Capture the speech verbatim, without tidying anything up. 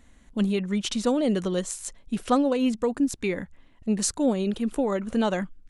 When he had reached his own end of the lists, he flung away his broken spear, and Gascoyne came forward with another.